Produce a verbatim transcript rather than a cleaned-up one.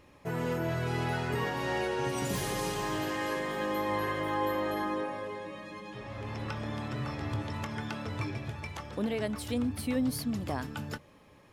오늘에 간추린 주요 뉴스입니다.